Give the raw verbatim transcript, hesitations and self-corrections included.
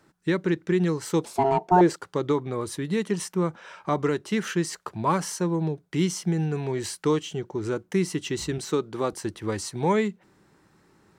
я предпринял собственный поиск подобного свидетельства, обратившись к массовому письменному источнику за тысяча семьсот двадцать восьмой